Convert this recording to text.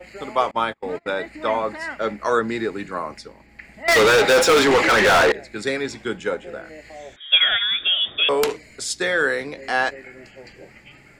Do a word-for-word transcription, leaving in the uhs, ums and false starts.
something about Michael that dogs um, are immediately drawn to him. So that, that tells you what kind of guy he is, because Annie's a good judge of that. So, staring at